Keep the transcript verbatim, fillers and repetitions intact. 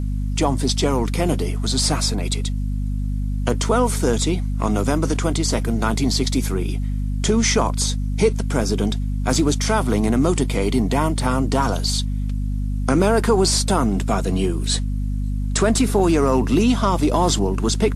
John Fitzgerald Kennedy was assassinated. At twelve thirty, on November the twenty-second, nineteen sixty-three, two shots hit the president as he was traveling in a motorcade in downtown Dallas. America was stunned by the news. twenty-four-year-old Lee Harvey Oswald was picked